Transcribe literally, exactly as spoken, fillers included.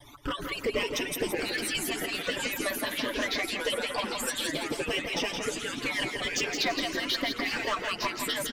Proprietariatul specializat în realizarea președintele Comisiei de Președinte, chiar în ceea ce privește calitatea